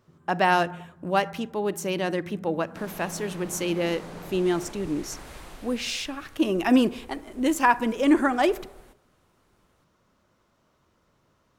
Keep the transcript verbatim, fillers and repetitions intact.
about what people would say to other people, what professors would say to female students, was shocking. I mean, and this happened in her lifetime.